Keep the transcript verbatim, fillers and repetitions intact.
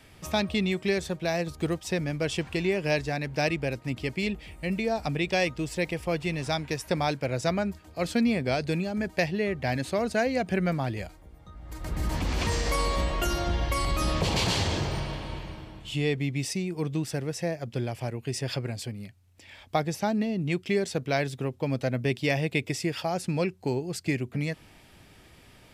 पाकिस्तान की nuclear suppliers group से membership के लिए गैर जानिबदारी बरतने की अपील। इंडिया अमेरिका एक दूसरे के फौजी निज़ाम के इस्तेमाल पर रजामंद। और सुनिएगा, दुनिया में पहले डायनासोर्स आए या फिर ममालिया। ये बीबीसी उर्दू सर्विस है। अब्दुल्ला फारूकी से खबरें सुनिए। पाकिस्तान ने न्यूक्लियर सप्लायर्स ग्रुप को मुतनब्बे किया है कि किसी खास मुल्क को उसकी रुकनीत